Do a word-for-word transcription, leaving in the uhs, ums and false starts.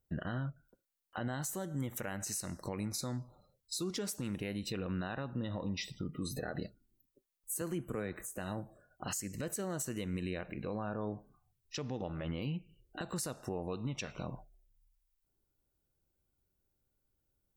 A a následne Francisom Collinsom, súčasným riaditeľom Národného inštitútu zdravia. Celý projekt stál asi dva celé sedem miliardy dolárov, čo bolo menej, ako sa pôvodne čakalo.